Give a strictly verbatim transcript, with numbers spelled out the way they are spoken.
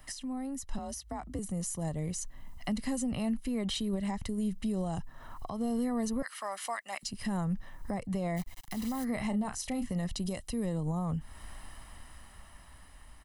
Next morning's post brought business letters, and Cousin Anne feared she would have to leave Beulah, although there was work for a fortnight to come, right there, and Margaret had not strength enough to get through it alone.